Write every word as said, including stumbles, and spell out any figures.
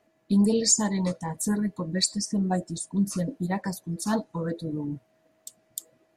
Ingelesaren eta atzerriko beste zenbait hizkuntzen irakaskuntzan hobetu dugu.